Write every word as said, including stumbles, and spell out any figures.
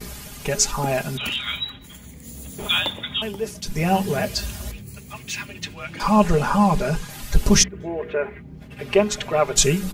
gets higher and I lift the outlet, the pump's having to work harder and harder to push the water against gravity.